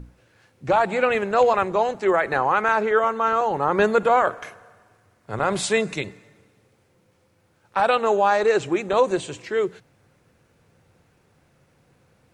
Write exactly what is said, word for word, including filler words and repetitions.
God, you don't even know what I'm going through right now. I'm out here on my own. I'm in the dark, and I'm sinking. I don't know why it is. We know this is true.